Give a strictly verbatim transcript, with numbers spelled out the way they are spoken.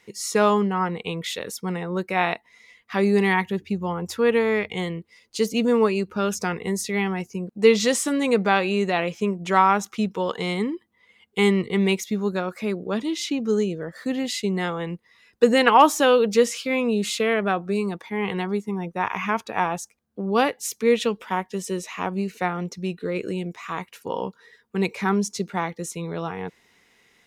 so non-anxious when I look at how you interact with people on Twitter and just even what you post on Instagram. I think there's just something about you that I think draws people in and it makes people go, okay, what does she believe or who does she know? And but then also just hearing you share about being a parent and everything like that, I have to ask, what spiritual practices have you found to be greatly impactful when it comes to practicing reliance?